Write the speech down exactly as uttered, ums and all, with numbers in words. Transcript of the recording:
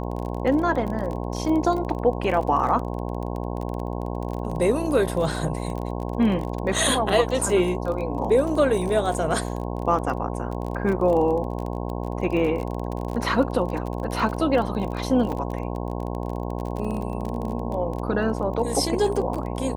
옛날에는 신전 떡볶이라고 알아? 매운 걸 좋아하네. 응, 매콤하고 알지. 자극적인 거. 매운 걸로 유명하잖아. 맞아, 맞아. 그거 되게 자극적이야. 자극적이라서 그냥 맛있는 것 같아. 음, 어, 그래서 떡볶이 신전 떡볶이